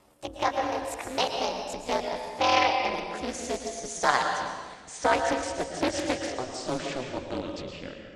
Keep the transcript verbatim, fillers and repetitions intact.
The government's commitment to build a fair and inclusive society cited statistics on social mobility here.